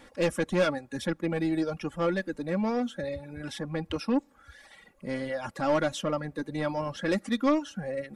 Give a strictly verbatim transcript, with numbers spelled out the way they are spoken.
Efectivamente, es el primer híbrido enchufable que tenemos en el segmento S U V. Eh, hasta ahora solamente teníamos eléctricos, eh,